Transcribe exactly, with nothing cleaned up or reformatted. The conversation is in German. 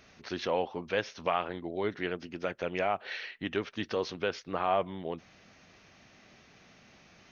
sich auch Westwaren geholt, während sie gesagt haben, ja, ihr dürft nicht aus dem Westen haben und